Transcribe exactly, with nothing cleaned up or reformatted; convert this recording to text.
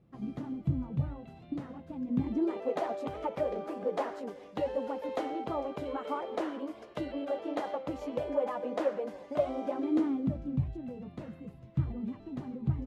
You come into my world, now I can imagine life without you. I couldn't be without you. You're the one to keep me going, keep my heart beating, keep me looking up, appreciate what I've been given. Laying down and I'm looking at your little faces. I don't have to wonder,